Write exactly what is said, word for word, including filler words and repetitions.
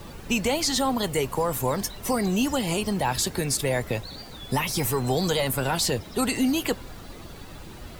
die deze zomer het decor vormt voor nieuwe hedendaagse kunstwerken. Laat je verwonderen en verrassen door de unieke